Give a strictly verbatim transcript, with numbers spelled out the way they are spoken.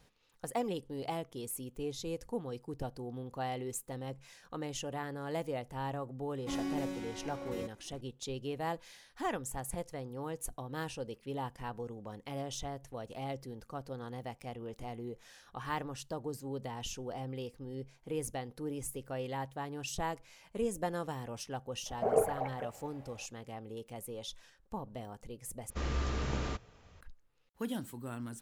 Az emlékmű elkészítését komoly kutatómunka előzte meg, amely során a levéltárakból és a település lakóinak segítségével háromszázhetvennyolc a második világháborúban elesett vagy eltűnt katona neve került elő. A hármas tagozódású emlékmű részben turisztikai látványosság, részben a város lakossága számára fontos megemlékezés. Papp Beatrix beszél. Hogyan fogalmaz